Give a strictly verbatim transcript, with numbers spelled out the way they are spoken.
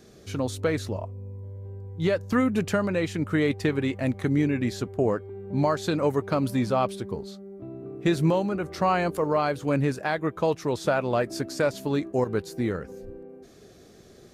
space law. Yet through determination, creativity, and community support, Marcin overcomes these obstacles. His moment of triumph arrives when his agricultural satellite successfully orbits the Earth.